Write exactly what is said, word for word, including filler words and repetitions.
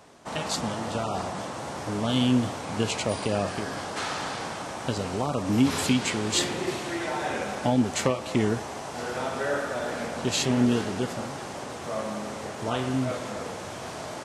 Excellent job laying this truck out here. Has a lot of neat features on the truck here. Just showing you the different lighting